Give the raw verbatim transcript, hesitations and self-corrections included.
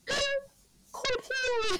โคตรเท่เลย